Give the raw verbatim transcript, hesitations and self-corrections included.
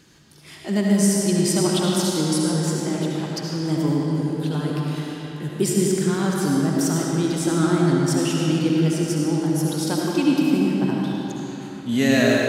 And then there's, you know, so much else to do as well, isn't there, at a practical level, like you know, business cards and website redesign and social media presence and all that sort of stuff. What do you need to think about? Yeah.